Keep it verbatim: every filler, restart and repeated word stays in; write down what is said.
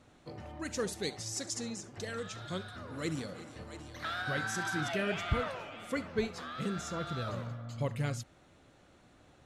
Retrospect sixties Garage Punk Radio. Great sixties Garage Punk, freak beat and psychedelia. Podcast